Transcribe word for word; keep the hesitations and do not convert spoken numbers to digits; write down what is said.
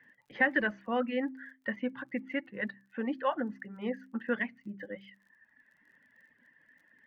Ich halte das Vorgehen, das hier praktiziert wird, für nicht ordnungsgemäß und für rechtswidrig.